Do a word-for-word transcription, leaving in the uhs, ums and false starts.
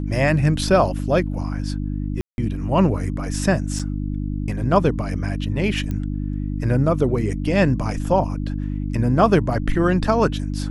Man himself, likewise, is viewed in one way by sense, in another by imagination, in another way again by thought, in another by pure intelligence.